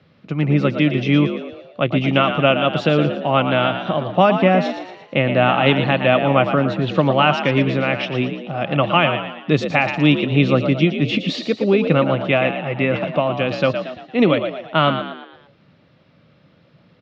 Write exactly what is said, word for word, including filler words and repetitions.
I mean, he's like, dude, did you, like, did you not put out an episode on uh, on the podcast? And uh, I even had uh, one of my friends who's from Alaska. He was in actually uh, in Ohio this past week, and he's like, "Did you did you skip a week?" And I'm like, "Yeah, I, I did. I apologize." So anyway, um,